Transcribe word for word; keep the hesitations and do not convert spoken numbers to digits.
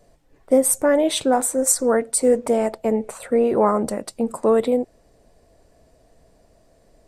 The Spanish losses were two dead and three wounded, including